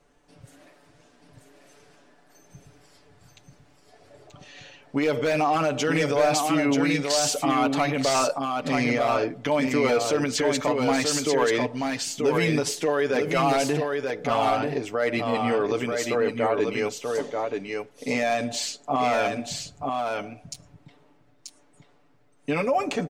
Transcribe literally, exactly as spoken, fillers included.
We have been on a journey the last few weeks, uh, talking about uh, talking about uh, going through a sermon series called My Story, living the story that God that God is writing in you, or living the story of God in you, story of God in you, and and um, you know, no one can